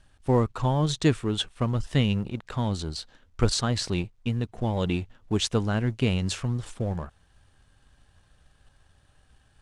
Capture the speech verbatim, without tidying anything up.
For a cause differs from a thing it causes, precisely in the quality which the latter gains from the former.